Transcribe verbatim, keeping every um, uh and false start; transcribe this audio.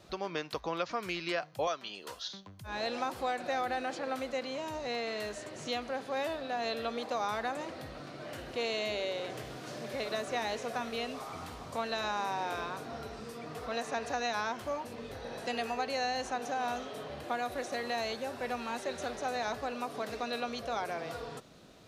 momentos con la familia o amigos. El más fuerte ahora en nuestra lomitería es, siempre fue el lomito árabe, que, que gracias a eso también con la, con la salsa de ajo, tenemos variedad de salsas para ofrecerle a ellos, pero más el salsa de ajo es el más fuerte con el lomito árabe.